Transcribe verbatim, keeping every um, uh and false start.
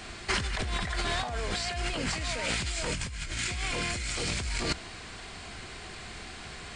倒入生命之水。